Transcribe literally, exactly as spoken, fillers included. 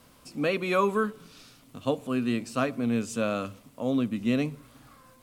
may be over. Hopefully the excitement is uh, only beginning.